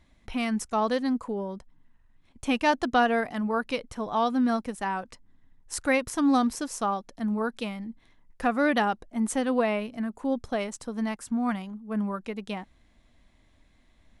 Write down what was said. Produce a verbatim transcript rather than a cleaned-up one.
Pan scalded and cooled. Take out the butter and work it till all the milk is out. Scrape some lumps of salt and work in, cover it up, and set away in a cool place till the next morning, when work it again.